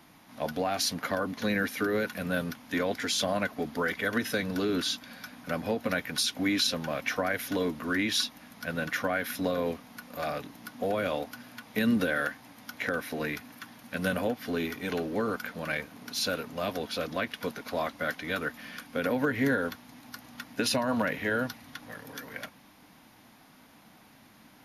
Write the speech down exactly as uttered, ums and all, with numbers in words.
I'll blast some carb cleaner through it, and then the ultrasonic will break everything loose. And I'm hoping I can squeeze some uh, Tri-Flow grease and then Tri-Flow uh, oil in there carefully, and then hopefully it'll work when I set it level, because I'd like to put the clock back together. But over here, this arm right here, where, where are we at?